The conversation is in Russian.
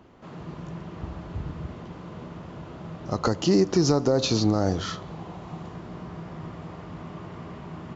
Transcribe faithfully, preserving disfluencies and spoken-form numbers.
а какие ты задачи знаешь